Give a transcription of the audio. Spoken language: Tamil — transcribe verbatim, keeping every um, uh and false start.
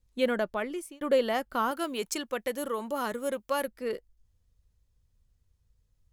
என்னோட பள்ளி சீருடைல காகம் எச்சில் பட்டது ரொம்ப அருவருப்பா இருக்கு.